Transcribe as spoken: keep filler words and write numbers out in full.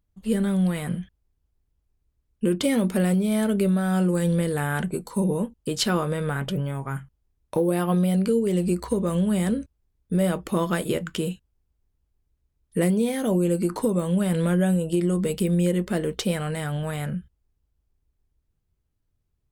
Gin angwen lutino pa lanyero gimaro lweny me laro kikobo i cawa me mato nyuka. Oweko mingi owilo kikobo angwen me apoka itgi. Lanyero owilo kikobo angwen ma rangigi lube ki miti pa lutinone angwen.